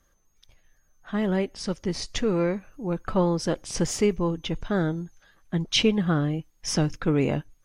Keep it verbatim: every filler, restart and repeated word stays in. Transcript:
Highlights of this tour were calls at Sasebo, Japan and Chinhae, South Korea.